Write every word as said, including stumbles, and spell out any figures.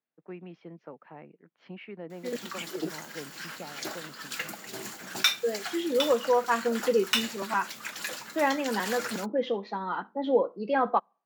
闺蜜先走开，情绪的那个激动给她忍气下来更重要。对，就是如果说发生激烈冲突的话，虽然那个男的可能会受伤啊，但是我一定要保